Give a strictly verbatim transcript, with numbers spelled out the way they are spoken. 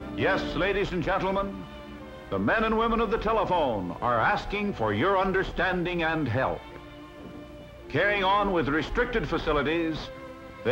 Yes, ladies and gentlemen, the men and women of the telephone are asking for your understanding and help. Carrying on with restricted facilities,